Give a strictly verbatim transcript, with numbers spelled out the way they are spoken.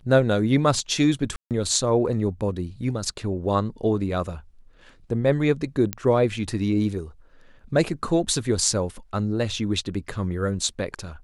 No, no, you must choose between your soul and your body. You must kill one or the other. The memory of the good drives you to the evil. Make a corpse of yourself unless you wish to become your own spectre.